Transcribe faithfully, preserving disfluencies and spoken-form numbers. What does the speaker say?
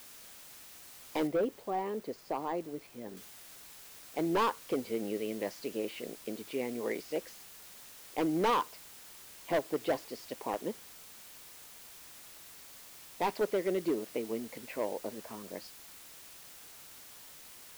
And they plan to side with him and not continue the investigation into January sixth and not help the Justice Department. That's what they're going to do if they win control of the Congress.